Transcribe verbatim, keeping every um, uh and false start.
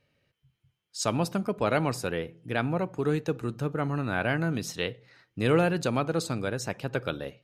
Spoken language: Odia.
ସମସ୍ତଙ୍କ ପରାମର୍ଶରେ ଗ୍ରାମର ପୁରୋହିତ ବୃଦ୍ଧ ବ୍ରାହ୍ମଣ ନାରାୟଣ ମିଶ୍ରେ ନିରୋଳାରେ ଜମାଦାର ସଙ୍ଗରେ ସାକ୍ଷାତ କଲେ ।